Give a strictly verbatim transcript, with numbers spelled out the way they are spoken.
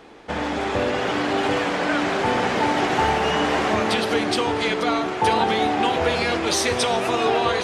Just been talking about Derby not being able to sit off, otherwise